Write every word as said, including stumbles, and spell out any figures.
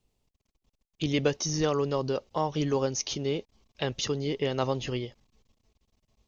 Il est baptisé en l'honneur de Henry Lawrence Kinney, un pionnier et un aventurier.